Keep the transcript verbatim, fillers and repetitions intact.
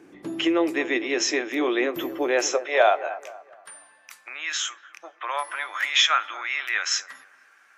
que não deveria ser violento por essa piada. Nisso, o próprio Richard Williams